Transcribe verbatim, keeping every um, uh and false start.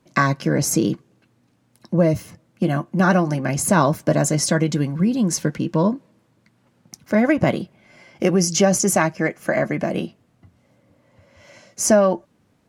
accuracy with, you know, not only myself, but as I started doing readings for people, for everybody. It was just as accurate for everybody. So